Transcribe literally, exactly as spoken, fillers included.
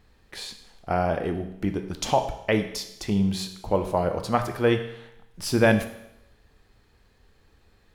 Uh, it will be that the top eight teams qualify automatically. So then